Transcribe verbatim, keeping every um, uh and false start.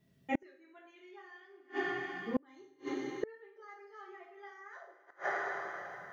เห็นสื่อพิมพ์วันนี้หรือยังรู้ไหมเรื่องมันกลายเป็นข่าวใหญ่ไปแล้ว